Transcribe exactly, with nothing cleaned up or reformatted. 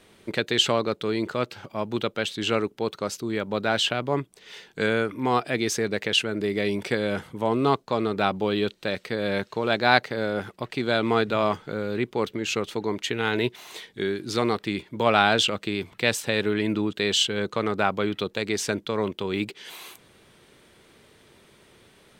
és hallgatóinkat a Budapesti Zsaruk Podcast újabb adásában. Ma egész érdekes vendégeink vannak, Kanadából jöttek kollégák, akivel majd a riport műsort fogom csinálni. Zanati Balázs, aki Keszthelyről indult és Kanadába jutott egészen Torontóig.